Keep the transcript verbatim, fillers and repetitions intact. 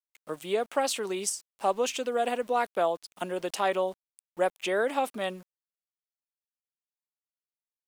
or via press release published to the Red-Headed Black Belt under the title Representative Jared Huffman